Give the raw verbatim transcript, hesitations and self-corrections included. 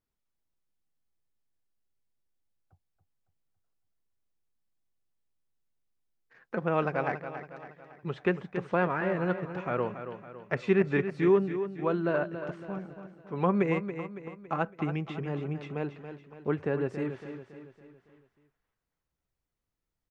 طب انا اقول لك على حاجه. مشكله التفايه معايا ان انا كنت حيران اشيل الدركسيون ولا التفايه. فالمهم ايه، قعدت يمين شمال يمين شمال، قلت يا ده سيف